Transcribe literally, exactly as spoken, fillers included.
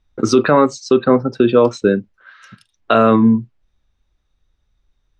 So kann man es so kann man es natürlich auch sehen. Ähm,